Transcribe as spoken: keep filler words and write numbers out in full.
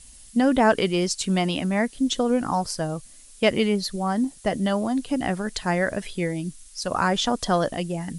No doubt it is to many American children also, yet it is one that no one can ever tire of hearing, so I shall tell it again.